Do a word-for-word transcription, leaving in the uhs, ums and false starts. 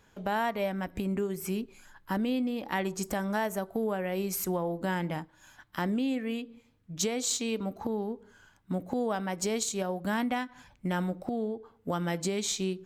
Baada ya mapinduzi, Amin alijitangaza kuwa rais wa Uganda. Amiri jeshi mkuu, mkuu wa majeshi ya Uganda na mkuu wa majeshi